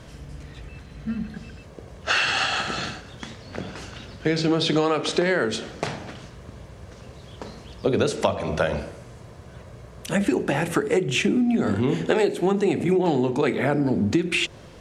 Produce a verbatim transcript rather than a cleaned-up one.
Hmm. I guess he must have gone upstairs. Look at this fucking thing. I feel bad for Ed Junior Mm-hmm. I mean, it's one thing if you want to look like Admiral Dipshit.